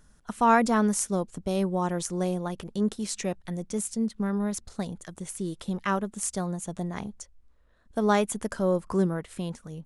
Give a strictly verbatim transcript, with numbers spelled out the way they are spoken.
Afar down the slope the bay waters lay like an inky strip, and the distant murmurous plaint of the sea came out of the stillness of the night. The lights at the cove glimmered faintly,